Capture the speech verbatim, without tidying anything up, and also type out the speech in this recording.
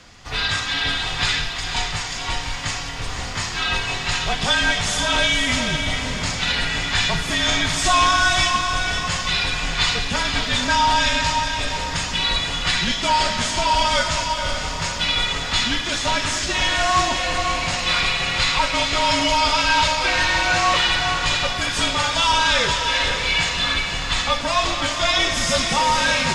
I can't explain, I feel inside, I can't deny it. You don't distort, you just like steel. I don't know what I feel, I feel in my life, a problem with faces and time.